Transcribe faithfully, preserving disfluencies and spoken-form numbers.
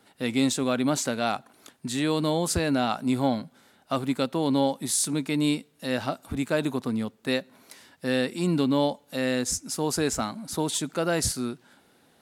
現象がありましたが、需要の旺盛な日本、アフリカ等の輸出向けに振り返ることによって、インドの総生産、総出荷台数